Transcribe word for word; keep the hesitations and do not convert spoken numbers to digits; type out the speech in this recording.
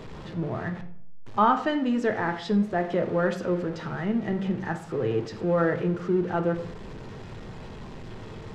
to more. Often these are actions that get worse over time and can escalate or include other